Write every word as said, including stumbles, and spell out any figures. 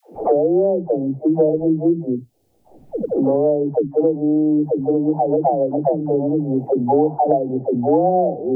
فهي كان في برضه الفيديو اللي هو يسجلوا بيه يسجلوا بيه حاجات على مثلا برنامج بيحبوه، حلقة بيحبوها.